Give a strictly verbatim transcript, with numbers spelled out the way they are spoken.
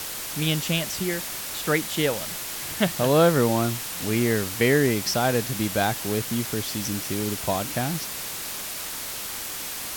Me and Chance here, straight chilling. Hello, everyone. We are very excited to be back with you for season two of the podcast.